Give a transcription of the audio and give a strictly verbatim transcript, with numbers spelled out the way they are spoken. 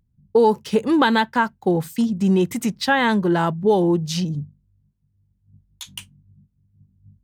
Oke mgbanaka kọfị dị n'etiti triangle abụọ ojii.